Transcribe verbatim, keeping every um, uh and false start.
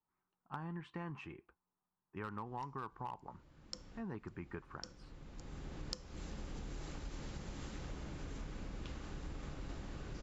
I understand sheep. They are no longer a problem, and they could be good friends.